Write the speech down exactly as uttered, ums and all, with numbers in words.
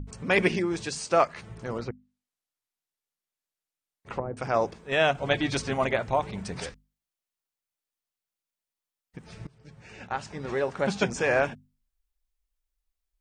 Maybe he was just stuck. It was a cry for help. Yeah, or maybe he just didn't want to get a parking ticket. Asking the real questions here.